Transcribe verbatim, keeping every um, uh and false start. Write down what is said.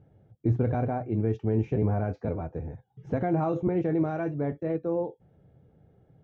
इस प्रकार का इन्वेस्टमेंट शनि महाराज करवाते हैं। सेकंड हाउस में शनि महाराज बैठते हैं तो